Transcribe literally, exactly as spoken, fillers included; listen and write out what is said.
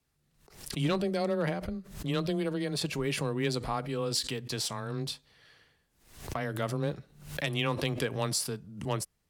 You don't think that would ever happen? You don't think we'd ever get in a situation where we as a populace get disarmed by our government? And you don't think that once the once